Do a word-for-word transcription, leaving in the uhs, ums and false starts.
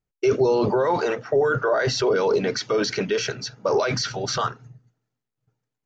It will grow in poor dry soil in exposed conditions, but likes full sun.